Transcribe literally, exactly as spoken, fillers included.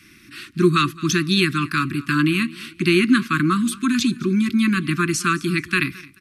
Druhá v pořadí je Velká Británie, kde jedna farma hospodaří průměrně na devadesáti hektarech.